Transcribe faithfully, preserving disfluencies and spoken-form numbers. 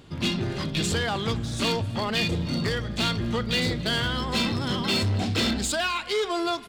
You say I look so funny every time you put me down. You say I even look